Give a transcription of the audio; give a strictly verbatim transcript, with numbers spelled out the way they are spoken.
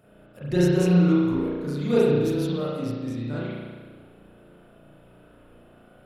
this doesn't look good because you as the business owner is busy. Now you